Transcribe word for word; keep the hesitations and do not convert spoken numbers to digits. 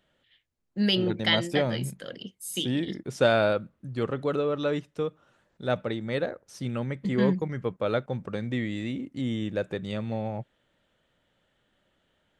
Me La encanta Toy animación, Story, sí, sí. o sea, yo recuerdo haberla visto la primera, si no me Ujú. equivoco, mi papá la compró en D V D y la teníamos